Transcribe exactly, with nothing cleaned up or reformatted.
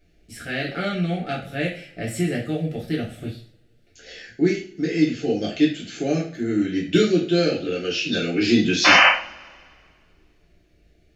Israël un an après ces accords ont porté leurs fruits. Oui, mais il faut remarquer toutefois que les deux moteurs de la machine à l'origine de ces